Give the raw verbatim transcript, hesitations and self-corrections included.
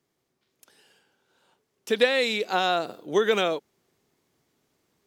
Today, uh, we're going to